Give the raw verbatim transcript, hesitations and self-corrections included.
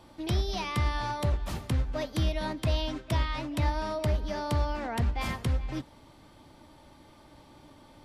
me out. But you don't think I know what you're about. We